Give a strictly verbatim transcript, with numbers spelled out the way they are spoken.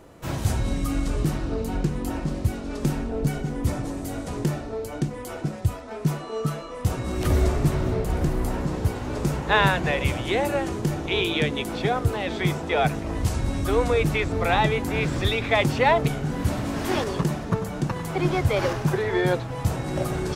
Анна Ривьера и ее никчемная шестерка. Думаете, справитесь с лихачами? Женя. Привет, Дэрил. Привет.